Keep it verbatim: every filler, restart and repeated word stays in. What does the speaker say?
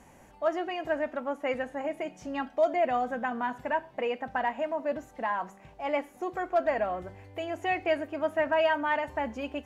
Hoje eu venho trazer para vocês essa receitinha poderosa da máscara preta para remover os cravos. Ela é super poderosa. Tenho certeza que você vai amar esta dica